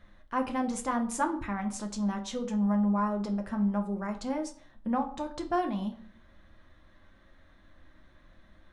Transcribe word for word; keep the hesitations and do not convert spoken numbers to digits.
I can understand some parents letting their children run wild and become novel writers, but not Doctor Boney.